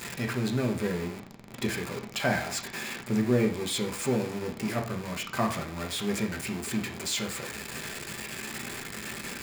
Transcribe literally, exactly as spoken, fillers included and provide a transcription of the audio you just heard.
It was no very difficult task, for the grave was so full that the uppermost coffin was within a few feet of the surface.